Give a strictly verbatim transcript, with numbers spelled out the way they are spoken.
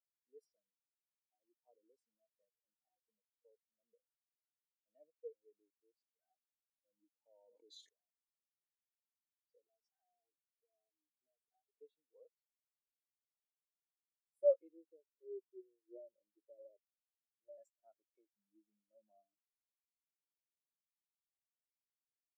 listen, uh, we try to listen at that and as an expert member. Another thing we do is strap, and we call this strap. So that's how um, Nest application works. So it is okay to run and develop Nest application using Nomai.